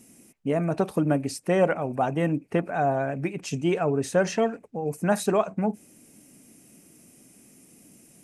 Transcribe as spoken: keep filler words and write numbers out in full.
يا اما تدخل ماجستير او بعدين تبقى بي اتش دي او ريسيرشر، وفي نفس الوقت ممكن